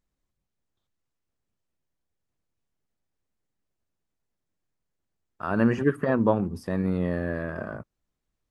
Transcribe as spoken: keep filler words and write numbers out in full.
انا مش بيك فان بوم بس يعني،